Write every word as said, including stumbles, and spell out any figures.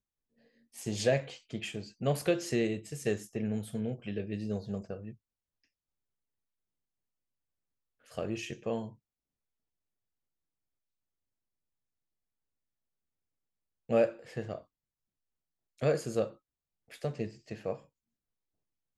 C'est Jacques quelque chose. Non, Scott, c'est, tu sais, c'est- c'était le nom de son oncle, il l'avait dit dans une interview. Fravi, je sais pas, hein. Ouais, c'est ça. Ouais, c'est ça. Putain, t'es t'es fort.